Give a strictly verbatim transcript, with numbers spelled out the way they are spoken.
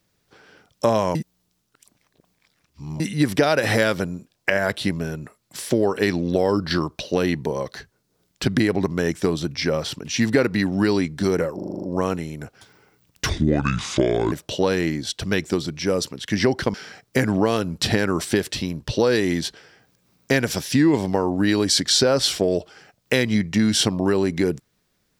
Um, you've got to have an acumen for a larger playbook to be able to make those adjustments. You've got to be really good at running twenty-five plays to make those adjustments, because you'll come and run ten or fifteen plays, and if a few of them are really successful and you do some really good